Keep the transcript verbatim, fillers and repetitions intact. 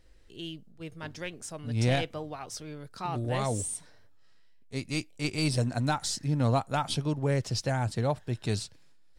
with my drinks on the yeah. table whilst we record wow. this. It, it it is, and, and that's you know that that's a good way to start it off, because